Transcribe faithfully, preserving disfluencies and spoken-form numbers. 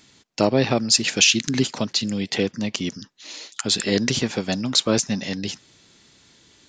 Dabei haben sich verschiedentlich Kontinuitäten ergeben, also ähnliche Verwendungsweisen in ähnlichen